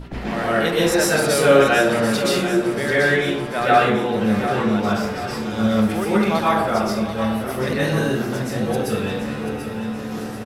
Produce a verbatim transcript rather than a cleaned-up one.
In this episode, I learned two very valuable and important lessons. Um, before you talk about something, get into the nuts and bolts of it.